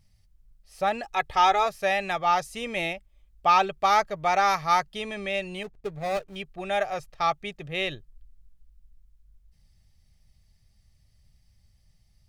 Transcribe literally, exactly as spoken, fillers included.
सन् अठारह सए नबासीमे, पाल्पाक बड़ाहाकिममे नियुक्त भऽ ई पुनर्स्थापित भेल।